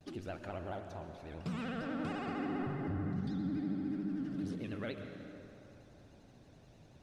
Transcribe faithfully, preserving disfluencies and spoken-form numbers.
Gives that kind of ragtime feel. Is it in the reg?